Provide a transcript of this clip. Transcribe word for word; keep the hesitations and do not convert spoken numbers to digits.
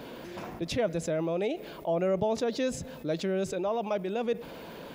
The chair of the ceremony, honorable judges, lecturers, and all of my beloved